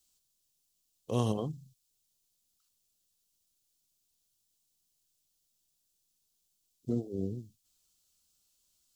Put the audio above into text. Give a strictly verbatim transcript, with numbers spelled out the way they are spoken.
Aham. Uhum.